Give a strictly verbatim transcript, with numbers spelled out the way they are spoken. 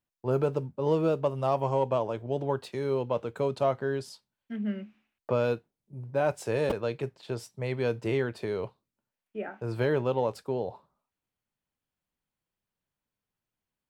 A little bit, the, a little bit about the Navajo, about like World War Two, about the Code Talkers. Mm-hmm. But that's it. Like, it's just maybe a day or two. Yeah. There's very little at school.